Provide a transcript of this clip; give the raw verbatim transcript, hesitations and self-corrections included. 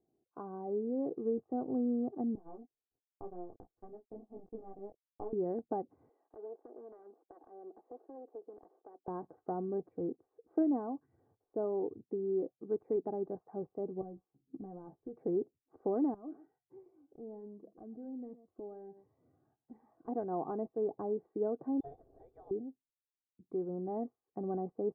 I recently announced, although I've kind of been hinting at it all year, but I recently announced that I am officially taking a step back from retreats for now. So the retreat that I just hosted was my last retreat for now. And I'm doing this for, I don't know, honestly, I feel kind of doing this. And when I say